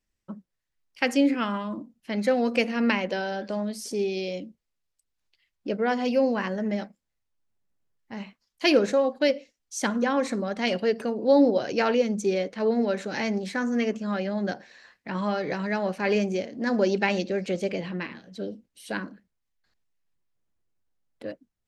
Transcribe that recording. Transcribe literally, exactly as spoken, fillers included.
他经常，反正我给他买的东西，也不知道他用完了没有。哎，他有时候会想要什么，他也会跟问我要链接。他问我说：“哎，你上次那个挺好用的。”然后，然后让我发链接。那我一般也就是直接给他买了，就算了。对。